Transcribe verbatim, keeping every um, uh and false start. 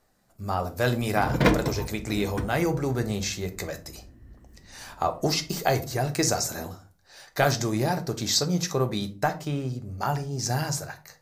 Mal veľmi rád, pretože kvitli jeho najobľúbenejšie kvety. A už ich aj v diaľke zazrel. Každú jar totiž slniečko robí taký malý zázrak.